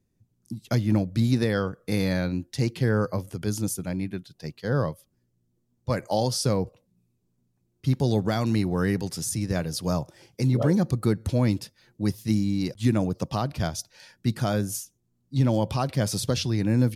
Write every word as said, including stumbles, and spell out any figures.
uh, you know, be there and take care of the business that I needed to take care of. But also people around me were able to see that as well. And you right. bring up a good point with the, you know, with the podcast, because, you know, a podcast, especially an interview,